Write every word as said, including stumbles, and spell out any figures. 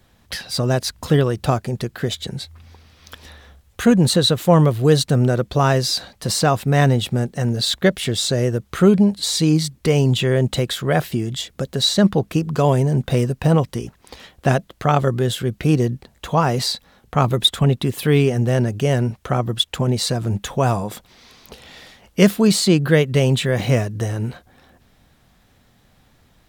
So that's clearly talking to Christians. Prudence is a form of wisdom that applies to self-management, and the scriptures say the prudent sees danger and takes refuge, but the simple keep going and pay the penalty. That proverb is repeated twice, Proverbs twenty-two three, and then again, Proverbs twenty-seven twelve. If we see great danger ahead, then,